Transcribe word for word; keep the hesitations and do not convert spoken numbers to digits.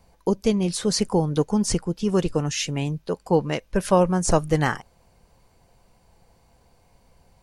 ottenne il suo secondo consecutivo riconoscimento come "Performance of the Night".